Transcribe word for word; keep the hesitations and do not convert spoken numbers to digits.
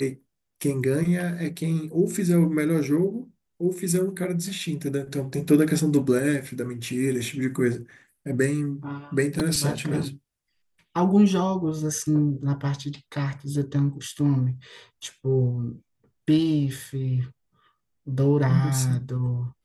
E quem ganha é quem ou fizer o melhor jogo ou fizer um cara desistir, entendeu? Então tem toda a questão do blefe, da mentira, esse tipo de coisa. É bem, Ah, bem interessante bacana. mesmo. Alguns jogos, assim, na parte de cartas eu tenho um costume, tipo, pife, Hum, sim. dourado.